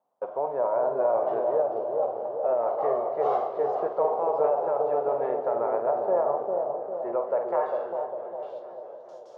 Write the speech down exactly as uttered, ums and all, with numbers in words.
Il n'y a rien à dire. Alors, qu'est-ce que t'en penses de l'affaire Dieudonné? T'en as rien à faire. T'es dans ta cache.